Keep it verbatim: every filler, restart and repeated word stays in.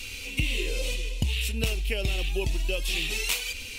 Yeah, it's another Carolina boy production.